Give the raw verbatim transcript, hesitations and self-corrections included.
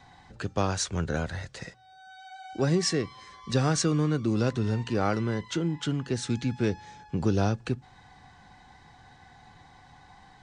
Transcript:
के पास मंडरा रहे थे, वहीं से जहां से उन्होंने दूल्हा दुल्हन की आड़ में चुन चुन के स्वीटी पे गुलाब के